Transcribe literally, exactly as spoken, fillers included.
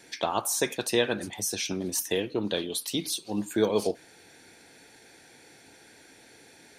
Staatssekretärin im hessischen Ministerium der Justiz und für Europa.